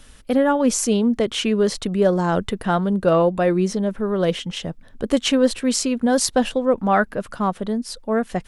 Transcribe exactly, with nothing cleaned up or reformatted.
It had always seemed that she was to be allowed to come and go by reason of her relationship, but that she was to receive no special mark of confidence or affection.